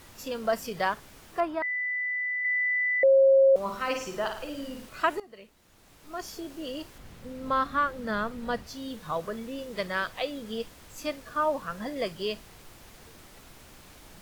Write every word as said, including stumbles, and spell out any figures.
ꯁꯦꯝꯕꯁꯤꯗ ꯀꯌꯥ ꯍꯥꯏꯁꯤꯗ ꯑꯩ ꯊꯥꯖꯗ꯭ꯔꯦ꯫ ꯃꯁꯤꯗꯤ ꯃꯍꯥꯛꯅ ꯃꯆꯤ ꯐꯥꯎꯕ ꯂꯦꯡꯗꯅ ꯑꯩꯒꯤ ꯁꯦꯟꯈꯥꯎ ꯍꯥꯡꯍꯜꯂꯒꯦ